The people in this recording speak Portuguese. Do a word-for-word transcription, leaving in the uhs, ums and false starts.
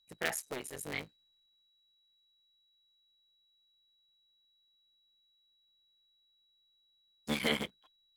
para as coisas, né?